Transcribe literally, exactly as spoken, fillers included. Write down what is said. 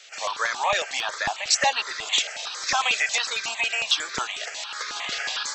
Program Royal B F F Extended Edition, coming to Disney D V D June thirtieth.